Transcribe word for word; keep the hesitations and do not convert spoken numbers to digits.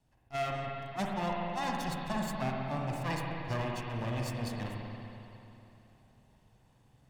Um, I thought I'll just post that on the Facebook page and my listeners can